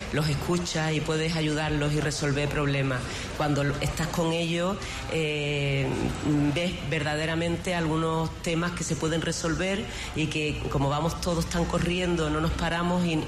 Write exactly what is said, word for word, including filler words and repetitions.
los escuchas y puedes ayudarlos y resolver problemas. Cuando estás con ellos eh, ves verdaderamente algunos temas que se pueden resolver y que como vamos todos tan corriendo no nos paramos y,